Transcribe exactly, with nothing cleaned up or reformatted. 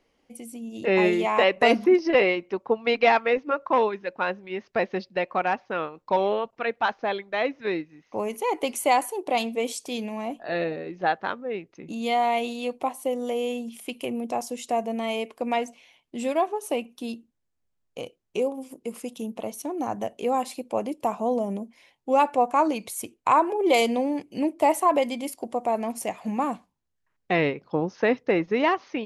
E aí Eita, a é pan... desse jeito. Comigo é a mesma coisa com as minhas peças de decoração. Compra e parcela em dez vezes. Pois é, tem que ser assim para investir, não é? É, exatamente. E aí eu parcelei, fiquei muito assustada na época, mas juro a você que é, eu, eu fiquei impressionada. Eu acho que pode estar rolando o apocalipse. A mulher não, não quer saber de desculpa para não se arrumar? É, com certeza. E assim,